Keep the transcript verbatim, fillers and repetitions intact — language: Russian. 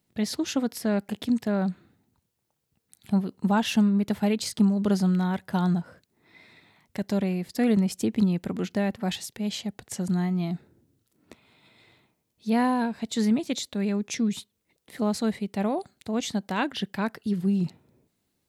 прислушиваться к каким-то вашим метафорическим образом на арканах, которые в той или иной степени пробуждают ваше спящее подсознание. Я хочу заметить, что я учусь философии Таро точно так же, как и вы.